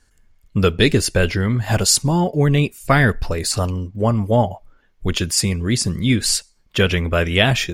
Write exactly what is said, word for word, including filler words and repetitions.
The biggest bedroom had a small ornate fireplace on one wall, which had seen recent use, judging by the ashes